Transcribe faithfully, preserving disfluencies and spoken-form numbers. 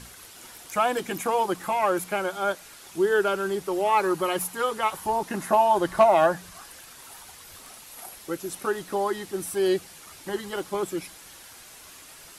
Trying to control the car is kind of uh, weird underneath the water, but I still got full control of the car, which is pretty cool. You can see, maybe you can get a closer